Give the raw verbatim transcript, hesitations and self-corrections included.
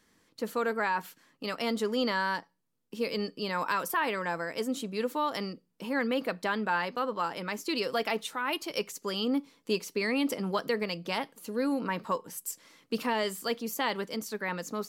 to photograph, you know, Angelina here in, you know, outside or whatever. Isn't she beautiful? And hair and makeup done by blah, blah, blah in my studio. Like, I try to explain the experience and what they're going to get through my posts. Because like you said, with Instagram, it's mostly